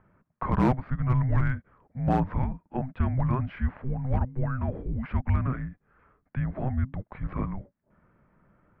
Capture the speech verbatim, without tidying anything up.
खराब सिग्नलमुळे माझं आमच्या मुलांशी फोनवर बोलणं होऊ शकलं नाही, तेव्हा मी दुःखी झालो.